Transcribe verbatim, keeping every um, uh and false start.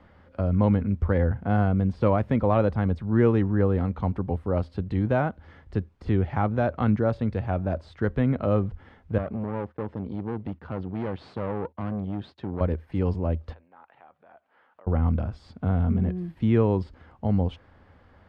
a moment in prayer. Um, and so I think a lot of the time it's really, really uncomfortable for us to do that, to, to have that undressing, to have that stripping of that moral filth and evil, because we are so unused to what it feels like to not have that around us. Um, mm. And it feels almost